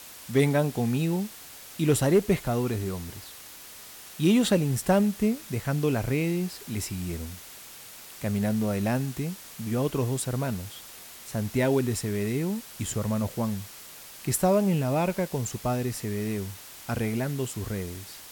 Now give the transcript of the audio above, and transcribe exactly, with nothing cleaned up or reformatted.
vengan conmigo y los haré pescadores de hombres. Y ellos al instante, dejando las redes, le siguieron. Caminando adelante, vio a otros dos hermanos, Santiago el de Zebedeo y su hermano Juan, que estaban en la barca con su padre Zebedeo, arreglando sus redes.